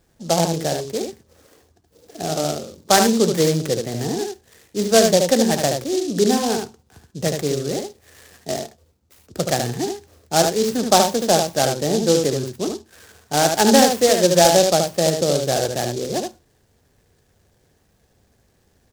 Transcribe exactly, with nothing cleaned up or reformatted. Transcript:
बाहर निकाल के पानी को ड्रेन कर देना। इस बार ढक्कन हटा के बिना ढके हुए पकाना है। और इसमें पास्ता सॉस डालते हैं दो टेबल स्पून, और अंदाज से अगर ज़्यादा पास्ता है तो ज़्यादा डालिएगा।